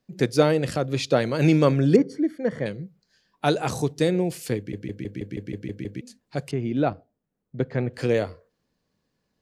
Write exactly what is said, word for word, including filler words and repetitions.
תזין אחד ושתיים, אני ממליץ לפניכם על אחותנו פבי, הקהילה בקנקריה.